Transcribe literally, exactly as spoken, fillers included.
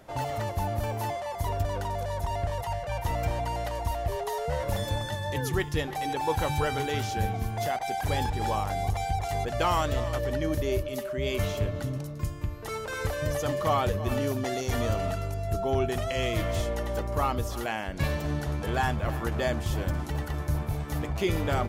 It's written in the book of Revelation, chapter twenty-one, the dawning of a new day in creation. Some call it the new millennium, the golden age, the promised land, the land of redemption. The kingdom